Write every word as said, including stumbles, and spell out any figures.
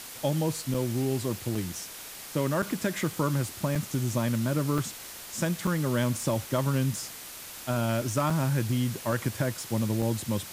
almost no rules or police. So an architecture firm has plans to design a metaverse centering around self-governance. Uh, Zaha Hadid Architects, one of the world's most